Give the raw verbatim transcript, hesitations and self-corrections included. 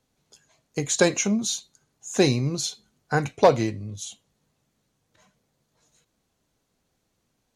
Extensions, themes, and plugins.